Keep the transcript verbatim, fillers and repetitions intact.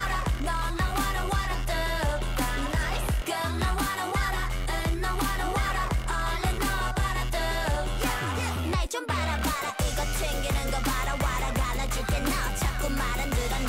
날 좀 봐라 봐라 이거 챙기는 거 봐라 와라 가나 줄게 너 자꾸 말 안 들어